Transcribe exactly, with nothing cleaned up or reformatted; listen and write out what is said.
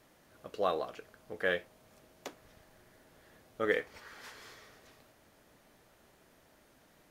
apply logic, okay? Okay.